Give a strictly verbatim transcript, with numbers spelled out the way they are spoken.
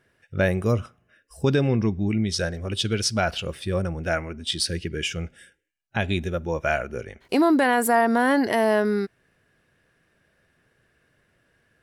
و انگار خودمون رو گول میزنیم، حالا چه برسه به اطرافیانمون در مورد چیزهایی که بهشون عقیده و باور داریم. ایمان به نظر من